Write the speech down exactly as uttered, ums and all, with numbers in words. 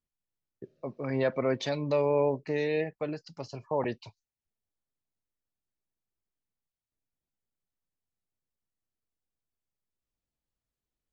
Y aprovechando, ¿qué, cuál es tu pastel favorito?